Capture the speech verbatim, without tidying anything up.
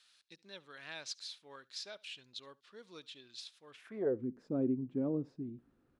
It never asks for exceptions or privileges for fear of exciting jealousy.